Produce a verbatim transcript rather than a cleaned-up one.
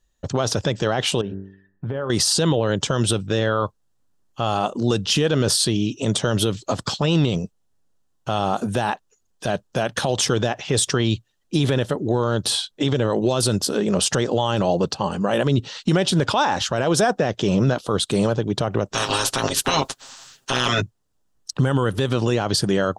Northwest. I think they're actually very similar in terms of their uh, legitimacy, in terms of of claiming uh, that that that culture, that history, even if it weren't, even if it wasn't, you know, straight line all the time, right? I mean, you mentioned the Clash, right? I was at that game, that first game. I think we talked about that last time we spoke. Um, I remember it vividly. Obviously, the Eric